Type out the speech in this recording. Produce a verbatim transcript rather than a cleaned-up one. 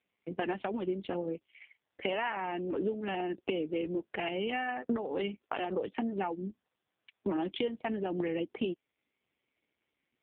người ta đã sống ở trên trời. Thế là nội dung là kể về một cái đội gọi là đội săn rồng, mà nó chuyên săn rồng để lấy thịt.